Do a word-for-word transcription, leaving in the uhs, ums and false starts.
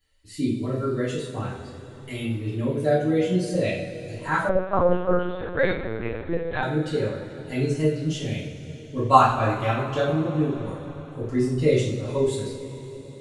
See one of her gracious smiles, and it is no exaggeration to say that half of the Fifth Avenue tailor and his head in shame were bought by the gallant gentleman of Newport for presentation to the hostess